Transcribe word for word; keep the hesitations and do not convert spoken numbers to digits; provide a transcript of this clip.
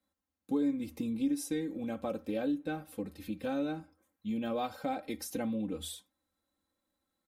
Pueden distinguirse una parte alta, fortificada, y una baja extramuros.